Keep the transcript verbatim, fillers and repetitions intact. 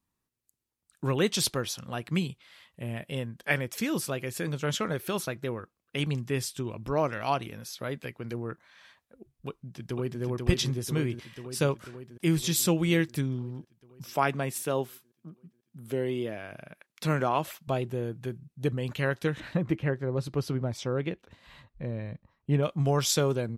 religious person like me, uh, and and it feels like I said in the translation, it feels like they were aiming this to a broader audience, right? Like when they were the, the way that they were the pitching this movie. So it was just so weird to find myself very uh, turned off by the, the, the main character, the character that was supposed to be my surrogate. Uh, you know, more so than